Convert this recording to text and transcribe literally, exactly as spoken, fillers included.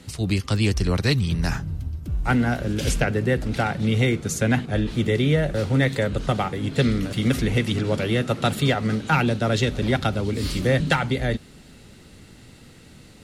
بقضية الوردانيين. عندنا الاستعدادات متاع نهاية السنة الإدارية، هناك بالطبع يتم في مثل هذه الوضعيات الترفيع من أعلى درجات اليقظة والانتباه، تعبئة